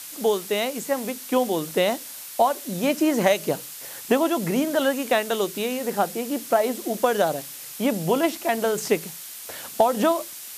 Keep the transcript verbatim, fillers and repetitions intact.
बोलते हैं, इसे हम विक क्यों बोलते हैं और ये चीज़ है क्या। देखो जो ग्रीन कलर की कैंडल होती है ये दिखाती है कि प्राइस ऊपर जा रहा है, ये बुलिश कैंडल स्टिक है। और जो